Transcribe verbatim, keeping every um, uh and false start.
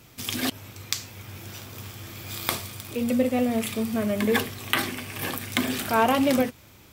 ఎండుమిరకాయలు వేసుకుంటున్నానండి. కారాన్ని బట్టి